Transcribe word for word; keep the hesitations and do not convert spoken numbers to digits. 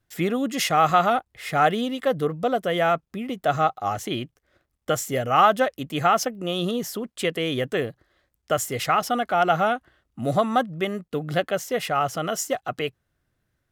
फिरूजशाहः शारीरिकदुर्बलतया पीडितः आसीत्, तस्य राज इतिहासज्ञैः सूच्यते यत् तस्य शासनकालः मुहम्मद् बिन् तुघ्लकस्य शासनस्य अपेक्षया